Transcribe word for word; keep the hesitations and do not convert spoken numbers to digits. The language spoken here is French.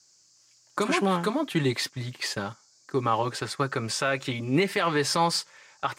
Comment Franchement, comment tu l'expliques ça? Qu'au Maroc, ça soit comme ça, qu'il y ait une effervescence